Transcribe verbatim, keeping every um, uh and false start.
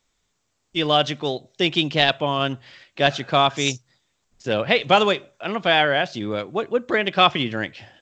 theological thinking cap on, got your coffee. So, hey, by the way, I don't know if I ever asked you, uh, what, what brand of coffee do you drink?